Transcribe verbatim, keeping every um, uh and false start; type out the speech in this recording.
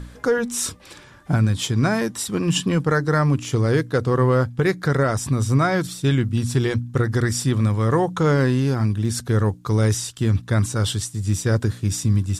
Кажется, а начинает сегодняшнюю программу человек, которого прекрасно знают все любители прогрессивного рока и английской рок-классики конца шестидесятых и семидесятых.